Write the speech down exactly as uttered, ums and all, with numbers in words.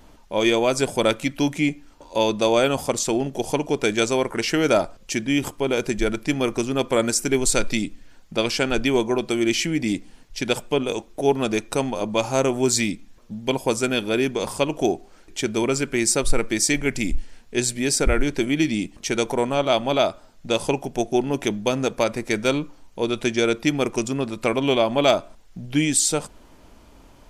او یوازې خوراکي توکي او دوايانو خرڅونکو خلکو ته اجازه ورکړې شوې ده چې دوی خپل تجارتي مرکزونه پرانستلي وساتي. دغه شان عادي وګړو ته ویل شوي دي چې د خپل کور نه د کم بهر وځي. بل خو ځینې غریب خلکو چې د ورځې په حساب سره پیسې ګټي اس بي اس راډیو ته ویلي دي چې د کرونا له امله د خلکو په کورونو کې بند پاتې کېدل او د تجارتي مرکزونو د تړلو له امله دوی سخت